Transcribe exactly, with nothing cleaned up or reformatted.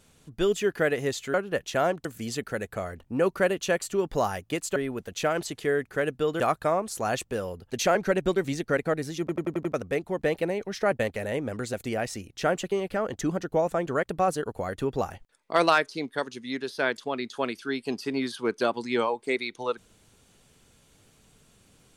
Build your credit history started at Chime Visa Credit Card. No credit checks to apply. Get started with the Chime Secured Credit Builder dot com slash build. The Chime Credit Builder Visa Credit Card is issued by the Bancorp Bank N A or Stride Bank N A, members F D I C. Chime checking account and two hundred qualifying direct deposit required to apply. Our live team coverage of UDecide twenty twenty-three continues with W O K V Political.